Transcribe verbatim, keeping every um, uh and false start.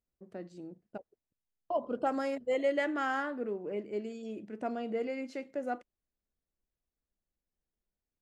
Tadinho. Pô, pro tamanho dele, ele é magro. Ele, ele, pro tamanho dele, ele tinha que pesar.